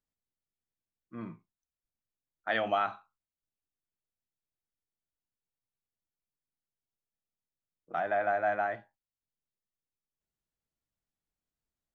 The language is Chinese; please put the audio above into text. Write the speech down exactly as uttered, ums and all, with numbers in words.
嗯，还有吗？来来来来来，